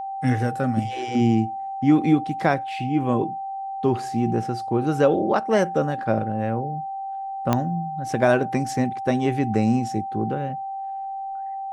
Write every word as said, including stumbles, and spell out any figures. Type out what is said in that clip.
Exatamente. E, e, o, e o que cativa torcida, essas coisas, é o atleta, né, cara? É o, então, essa galera tem sempre que estar em evidência e tudo. É,